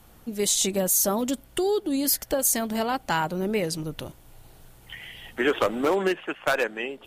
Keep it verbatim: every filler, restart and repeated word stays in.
investigação de tudo isso que está sendo relatado, não é mesmo, doutor? Veja só, não necessariamente